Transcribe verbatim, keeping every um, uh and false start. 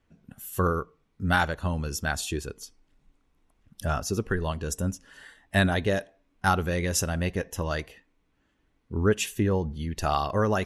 for Mavic home is Massachusetts. Uh, so it's a pretty long distance. And I get out of Vegas and I make it to like Richfield, Utah, or like